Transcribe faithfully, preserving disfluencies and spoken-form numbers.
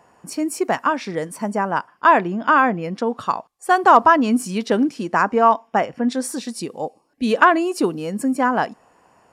一千七百二十人参加了二零二二年周考，三到八年级整体达标 百分之四十九， 比二零一九年增加了